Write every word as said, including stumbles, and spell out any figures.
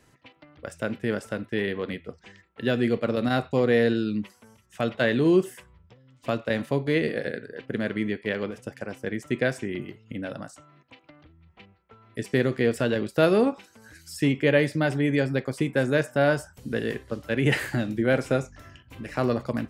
Bastante, bastante bonito. Ya os digo, perdonad por el falta de luz, falta de enfoque, el primer vídeo que hago de estas características y, y nada más. Espero que os haya gustado. Si queréis más vídeos de cositas de estas, de tonterías diversas, dejadlo en los comentarios.